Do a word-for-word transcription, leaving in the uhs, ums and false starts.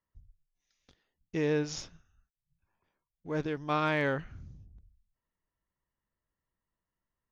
is whether Meyer